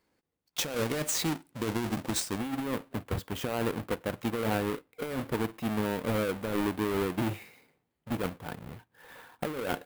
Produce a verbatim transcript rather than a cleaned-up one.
Ciao ragazzi, vedete in questo video un po' speciale, un po' particolare e un pochettino eh, dall'odore di, di campagna. Allora,